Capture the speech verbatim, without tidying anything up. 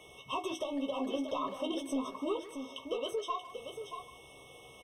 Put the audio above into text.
Hätte ich dann wieder einen Blinddarm, finde ich ziemlich cool. Der Wissenschaft, der Wissenschaft.